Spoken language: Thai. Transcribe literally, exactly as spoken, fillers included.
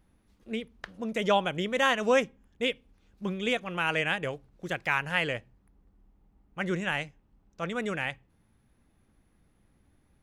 นี่มึงจะยอมแบบนี้ไม่ได้นะเว้ยนี่มึงเรียกมันมาเลยนะเดี๋ยวกูจัดการให้เลยมันอยู่ที่ไหนตอนนี้มันอยู่ไหน